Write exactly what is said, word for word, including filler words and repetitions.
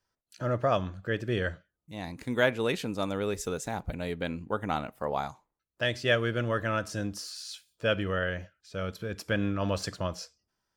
Oh, no problem. Great to be here. Yeah, and congratulations on the release of this app. I know you've been working on it for a while. Thanks. Yeah, we've been working on it since February, so it's it's been almost six months.